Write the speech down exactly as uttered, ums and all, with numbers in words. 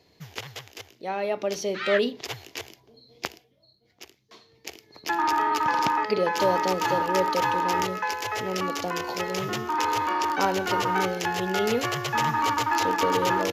Ya, ya aparece Tori. Creo toda tan terrible torturando. No me tan joven. Ah, no tengo miedo de mi niño. Soy Tori.